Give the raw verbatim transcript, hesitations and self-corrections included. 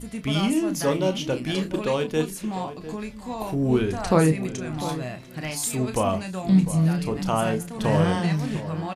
Stabil, sondern stabil bedeutet cool, toll, super, total toll.